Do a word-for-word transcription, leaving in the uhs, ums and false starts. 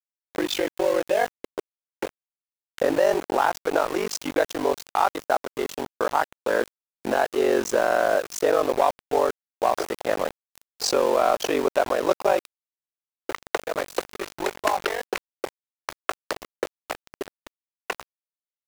Pretty straightforward there. And then, last but not least, you've got your most obvious application for hockey players, and that is uh, standing on the wobble board while stick handling. So uh, I'll show you what that might look like. Got my wood ball here.